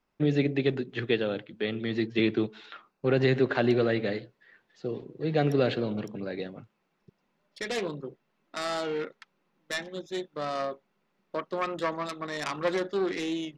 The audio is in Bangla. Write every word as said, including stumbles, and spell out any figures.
মিউজিকের দিকে দু- ঝুঁকে যাও আর কি। ব্যান্ড মিউজিক যেহেতু, ওরা যেহেতু খালি গলায় গায়, তো ওই গানগুলো আসলে অন্যরকম লাগে আমার। সেটাই বন্ধু। আর ব্যান্ড মিউজিক বা বর্তমান জমানা, মানে আমরা যেহেতু এই